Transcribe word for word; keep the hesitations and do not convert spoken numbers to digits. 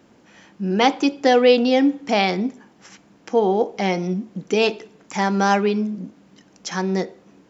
Mediterranean Penne Pho and Date Tamarind Chutney